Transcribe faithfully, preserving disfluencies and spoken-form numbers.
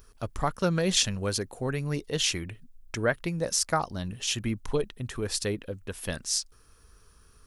A proclamation was accordingly issued directing that Scotland should be put into a state of defence.